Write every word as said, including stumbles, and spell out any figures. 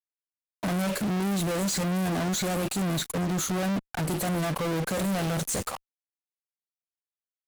Honek Luis bere semea nagusiarekin ezkondu zuen Akitaniako dukerria lortzeko.